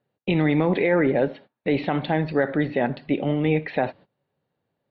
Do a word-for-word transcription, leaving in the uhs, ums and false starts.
In remote areas, they sometimes represent the only accessible